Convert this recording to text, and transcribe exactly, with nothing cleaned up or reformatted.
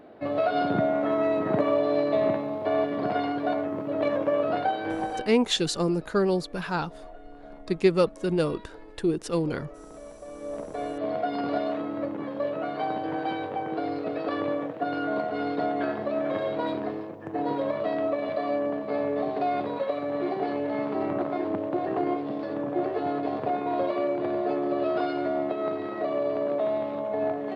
Anxious on the colonel's behalf to give up the note to its owner.